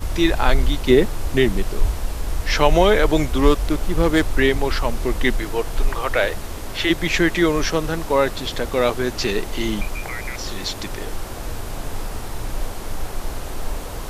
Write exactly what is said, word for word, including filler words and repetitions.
ব্যক্তির আঙ্গিকে নির্মিত। সময় এবং দূরত্ব কিভাবে প্রেম ও সম্পর্কের বিবর্তন ঘটায় সেই বিষয়টি অনুসন্ধান করার চেষ্টা করা হয়েছে এই সিরিজটিতে।